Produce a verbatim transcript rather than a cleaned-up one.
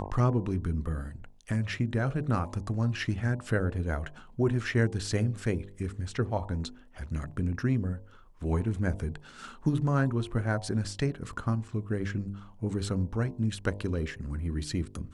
probably been burned, and she doubted not that the ones she had ferreted out would have shared the same fate if Mister Hawkins had not been a dreamer, void of method, whose mind was perhaps in a state of conflagration over some bright new speculation when he received them.